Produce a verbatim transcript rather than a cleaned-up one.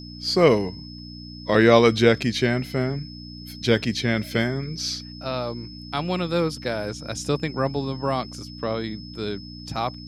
So, are y'all a Jackie Chan fan? Jackie Chan fans? Um, I'm one of those guys. I still think Rumble in the Bronx is probably the top